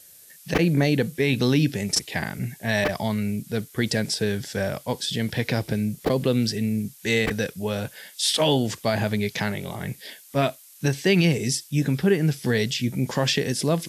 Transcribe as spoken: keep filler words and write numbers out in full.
they made a big leap into Cannes uh, on the pretense of uh, oxygen pickup and problems in beer that were solved by having a canning line. But the thing is, you can put it in the fridge, you can crush it, it's lovely.